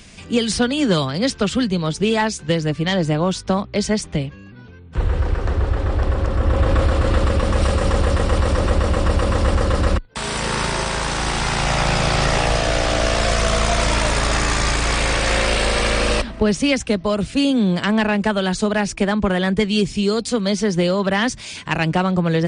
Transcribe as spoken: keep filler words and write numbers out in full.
Y el sonido en estos últimos días, desde finales de agosto, es este. Pues sí, es que por fin han arrancado las obras, quedan por delante dieciocho meses de obras, arrancaban, como les